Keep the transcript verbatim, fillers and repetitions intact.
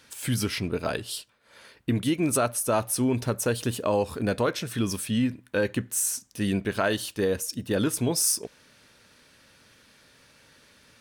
physischen Bereich. Im Gegensatz dazu und tatsächlich auch in der deutschen Philosophie äh, gibt es den Bereich des Idealismus.